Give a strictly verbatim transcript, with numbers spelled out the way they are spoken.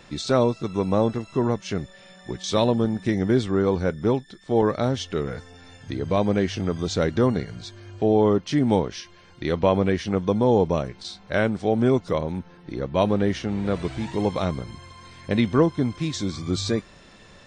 south of the Mount of Corruption, which Solomon king of Israel had built for Ashtoreth, the abomination of the Sidonians, for Chemosh, the abomination of the Moabites, and for Milcom, the abomination of the people of Ammon. And he broke in pieces the sacred